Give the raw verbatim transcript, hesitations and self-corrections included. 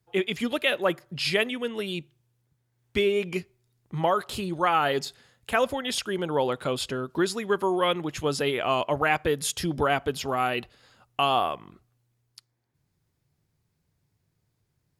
If you look at like genuinely big marquee rides, California Screamin' Roller Coaster, Grizzly River Run, which was a uh, a Rapids, Tube Rapids ride, um,